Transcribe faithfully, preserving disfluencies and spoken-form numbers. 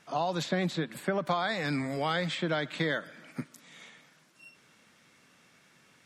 all the saints at Philippi, and why should I care?